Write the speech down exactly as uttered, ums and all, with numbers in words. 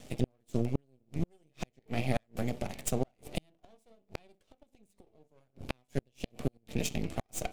in order to really, really hydrate my hair and bring it back to life. And also, I have a couple things to go over after the shampoo and conditioning process.